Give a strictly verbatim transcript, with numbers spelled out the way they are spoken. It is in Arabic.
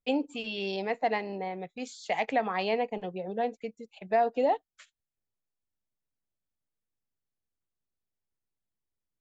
انتي مثلا مفيش اكله معينه كانوا بيعملوها انت كنت بتحبها وكده؟